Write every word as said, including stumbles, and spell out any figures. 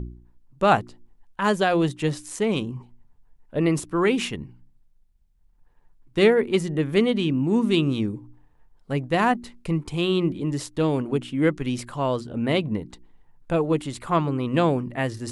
but, as I was just saying, an inspiration. There is a divinity moving you, like that contained in the stone which Euripides calls a magnet, but which is commonly known as the